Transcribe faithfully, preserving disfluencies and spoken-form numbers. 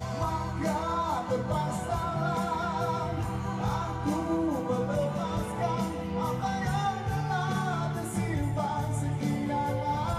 Maka berpasang aku melepaskan apa yang telah tersimpan sekian lama.